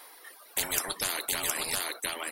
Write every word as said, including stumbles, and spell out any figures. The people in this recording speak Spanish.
Y mi ruta acaba, acaba